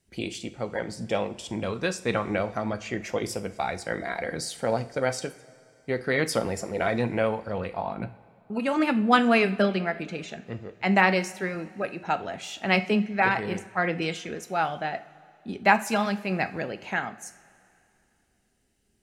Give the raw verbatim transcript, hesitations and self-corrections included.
PhD programs don't know this. They don't know how much your choice of advisor matters for like the rest of your career. It's certainly something I didn't know early on. We only have one way of building reputation, mm-hmm. and that is through what you publish. And I think that mm-hmm. is part of the issue as well, that that's the only thing that really counts.